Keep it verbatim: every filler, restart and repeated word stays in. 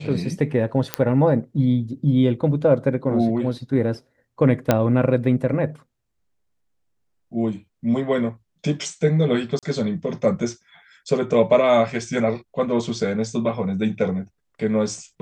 Entonces Sí. te queda como si fuera un módem y, y el computador te reconoce como Uy, si estuvieras conectado a una red de internet. uy, muy bueno. Tips tecnológicos que son importantes, sobre todo para gestionar cuando suceden estos bajones de internet, que no es